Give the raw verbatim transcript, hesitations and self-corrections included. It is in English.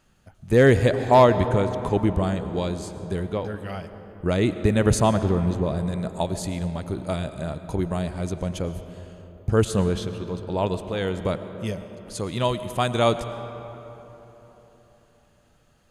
They're hit hard because Kobe Bryant was their GOAT. Their guy. Right? They never saw Michael Jordan as well. And then obviously, you know, Michael, uh, uh, Kobe Bryant has a bunch of personal relationships with those, a lot of those players. But yeah. So, you know, you find it out.